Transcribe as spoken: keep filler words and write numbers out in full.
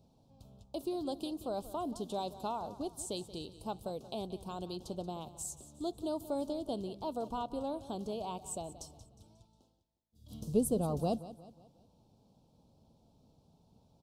If you're looking for a fun-to-drive car with safety, comfort, and economy to the max, look no further than the ever-popular Hyundai Accent. Visit our web